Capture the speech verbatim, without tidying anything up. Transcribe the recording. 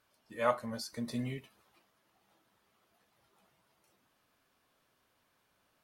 The alchemist continued.